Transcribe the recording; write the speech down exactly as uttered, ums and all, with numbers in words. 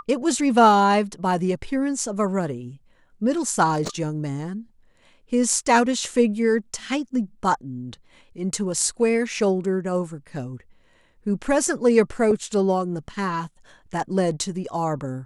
It was revived by the appearance of a ruddy, middle-sized young man, his stoutish figure tightly buttoned into a square-shouldered overcoat, who presently approached along the path that led to the arbor.